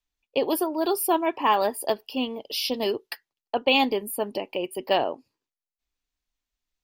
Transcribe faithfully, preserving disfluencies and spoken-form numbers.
It was a little summer palace of King Sihanouk, abandoned some decades ago.